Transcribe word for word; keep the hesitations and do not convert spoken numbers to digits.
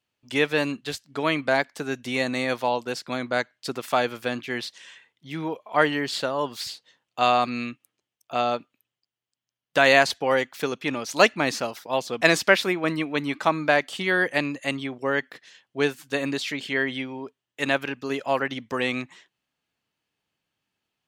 given just going back to the D N A of all this, going back to the five Avengers, you are yourselves um, uh, diasporic Filipinos like myself also, and especially when you when you come back here and and you work with the industry here, you inevitably already bring